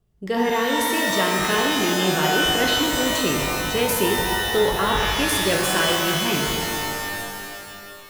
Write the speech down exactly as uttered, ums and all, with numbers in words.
गहराई से जानकारी लेने वाले प्रश्न पूछें, जैसे तो आप किस व्यवसाय में हैं?